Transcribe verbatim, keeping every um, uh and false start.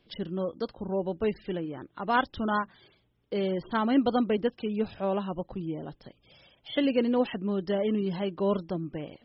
jirno dadku roobabay filayaan abaartuna saameyn badan bay dadka iyo xoolahaba ku yeelatay xilliganina waxaad moodaa inuu yahay goor dambe